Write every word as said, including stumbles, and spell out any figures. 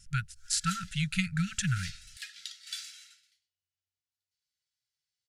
But stop, you can't go tonight.